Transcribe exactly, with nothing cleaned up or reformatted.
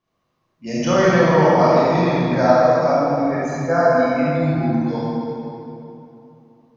Viaggiò in Europa e venne educato all'Università di Edimburgo.